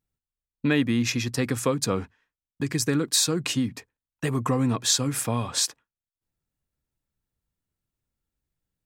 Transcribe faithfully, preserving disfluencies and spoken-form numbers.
Maybe she should take a photo, because they looked so cute. They were growing up so fast.